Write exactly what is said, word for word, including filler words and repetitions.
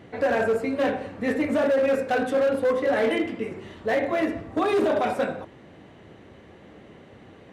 As a singer, these things are various cultural, social identities. Likewise, who is the person?